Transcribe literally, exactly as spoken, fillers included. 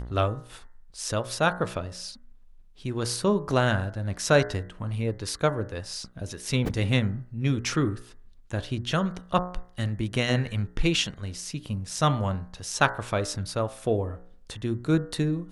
love, self-sacrifice. He was so glad and excited when he had discovered this, as it seemed to him, new truth, that he jumped up and began impatiently seeking someone to sacrifice himself for, to do good to,